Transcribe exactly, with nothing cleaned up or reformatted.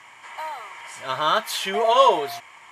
Uh-huh, two O's.